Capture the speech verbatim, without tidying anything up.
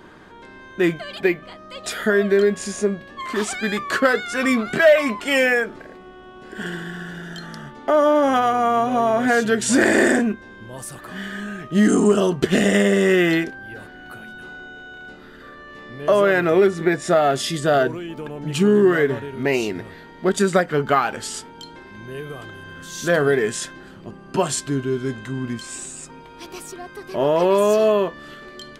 They, they turned him into some crispity crunchity bacon! Oh, Hendrickson! You will pay! Oh, and Elizabeth's, uh, she's a druid main, which is like a goddess. There it is. A busted of the goodies. Oh,